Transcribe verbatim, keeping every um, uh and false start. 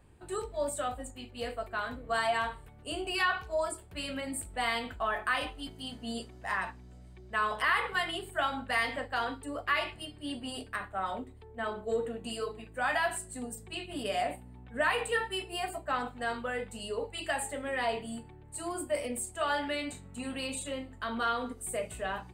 to Post Office P P F account via India Post Payments Bank or I P P B app. Now add money from bank account to I P P B account. Now go to D O P products, choose P P F, write your P P F account number, D O P customer I D, choose the installment, duration, amount, et cetera.